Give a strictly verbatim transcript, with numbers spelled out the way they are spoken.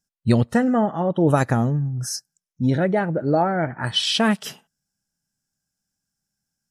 Ils ont tellement hâte aux vacances. Ils regardent l'heure à chaque